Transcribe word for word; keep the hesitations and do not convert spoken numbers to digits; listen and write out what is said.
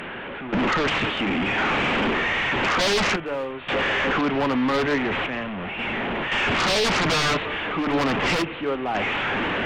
who would persecute you. Pray for those who would want to murder your family. Pray for those who would want to take your life.